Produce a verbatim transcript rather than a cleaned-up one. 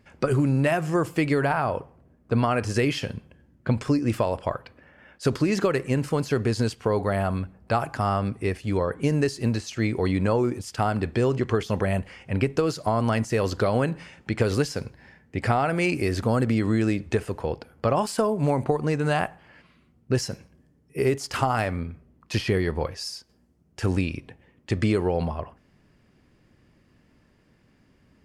but who never figured out the monetization completely fall apart. So please go to influencer business program dot com if you are in this industry or you know it's time to build your personal brand and get those online sales going. Because listen, the economy is going to be really difficult. But also, more importantly than that, listen, it's time to share your voice, to lead, to be a role model.